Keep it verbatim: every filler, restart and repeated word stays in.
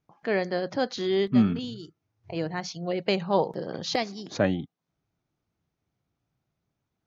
个人的特质、能力、嗯、还有他行为背后的善意。善意。